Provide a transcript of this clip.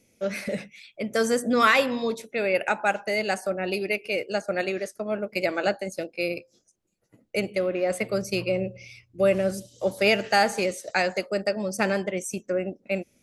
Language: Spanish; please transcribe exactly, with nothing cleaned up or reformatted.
Entonces no hay mucho que ver aparte de la zona libre, que la zona libre es como lo que llama la atención, que en teoría se consiguen buenas ofertas y es, haz de cuenta, como un San Andresito en, en